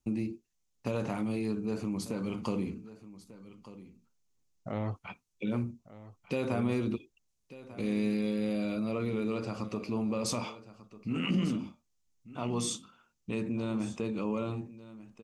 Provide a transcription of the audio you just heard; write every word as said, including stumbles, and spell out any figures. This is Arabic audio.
عندي ثلاث عماير ده في المستقبل القريب. اه. تمام. ثلاث حلو. عماير دول، آه، انا راجل دلوقتي هخطط لهم بقى، صح؟ هبص، لقيت ان انا محتاج اولا